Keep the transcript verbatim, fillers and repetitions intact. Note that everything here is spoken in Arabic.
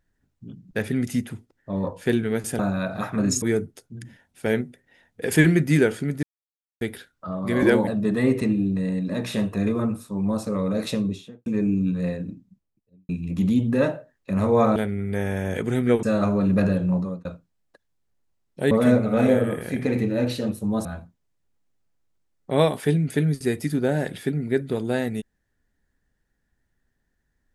آه، فيلم تيتو، اه. فيلم مثلا آه، احمد الس... ابيض، فاهم؟ آه، فيلم الديلر، فيلم الديلر فكرة اه جامد هو قوي. بداية ال- الأكشن تقريبا في مصر، أو الأكشن بالشكل ال- الجديد ده كان هو. مثلا آه، ابراهيم لو ده هو اللي بدأ الموضوع ده. اي هو غير كان غير اه فكرة الأكشن في مصر يعني. آه، فيلم فيلم زي تيتو ده، الفيلم بجد والله يعني